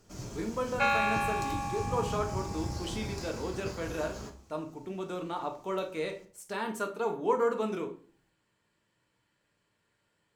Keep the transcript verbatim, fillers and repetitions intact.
Wimbledon finals ಅಲ್ಲಿ ಗೆಲ್ಲೋ shot ಹೊಡೆದು ಖುಷಿಲಿದ್ದ Roger Federer ತಮ್ಮ ಕುಟುಂಬದವ್ರನ್ನ ಅಪ್ಕೊಳ್ಳಕ್ಕೆ ಸ್ಟ್ಯಾಂಡ್ಸ್ ಹತ್ರ ಓಡೋಡ್ ಬಂದ್ರು.